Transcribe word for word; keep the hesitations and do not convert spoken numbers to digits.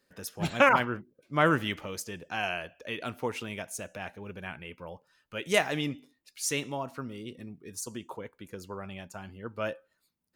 at this point. My, my, re- my review posted. Uh, it, unfortunately, it got set back. It would have been out in April. But yeah, I mean, Saint Maud for me, and this will be quick because we're running out of time here. But